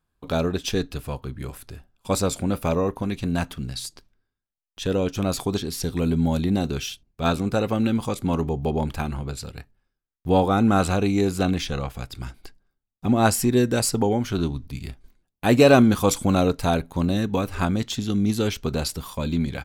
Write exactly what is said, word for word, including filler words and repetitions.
قراره چه اتفاقی بیفته. خواست از خونه فرار کنه که نتونست. چرا؟ چون از خودش استقلال مالی نداشت و از اون طرف هم نمیخواست ما رو با بابام تنها بذاره. واقعا مظهر یه زن شرافتمند. اما اسیر دست بابام شده بود دیگه. اگرم میخواست خونه رو ترک کنه باید همه چیزو میذاشت با دست خالی میره.